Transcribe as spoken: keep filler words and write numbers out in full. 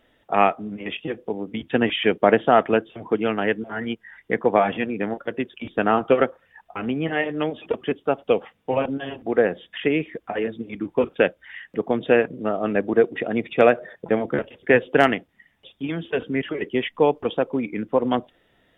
A ještě po více než padesát let jsem chodil na jednání jako vážený demokratický senátor a nyní najednou si to představ, to v poledne bude střih a je z nich důchodce. Dokonce nebude už ani v čele demokratické strany. S tím se směšuje těžko, prosakují informace,